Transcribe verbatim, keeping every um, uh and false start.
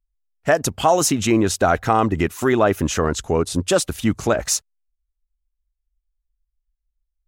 Head to policy genius dot com to get free life insurance quotes in just a few clicks.